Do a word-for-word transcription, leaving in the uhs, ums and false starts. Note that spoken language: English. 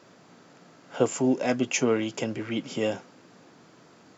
Her full obituary can be read here.